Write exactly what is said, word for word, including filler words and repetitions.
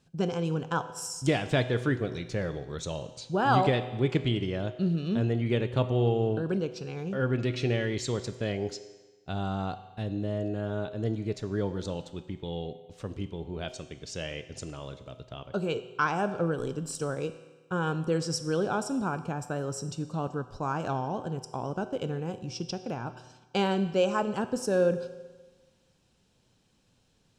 than anyone else. Yeah, in fact, they're frequently terrible results. Well, you get Wikipedia, mm-hmm. and then you get a couple Urban Dictionary, Urban Dictionary sorts of things, uh, and then uh, and then you get to real results with people from people who have something to say and some knowledge about the topic. Okay, I have a related story. Um, there's this really awesome podcast that I listen to called Reply All, and it's all about the internet. You should check it out. And they had an episode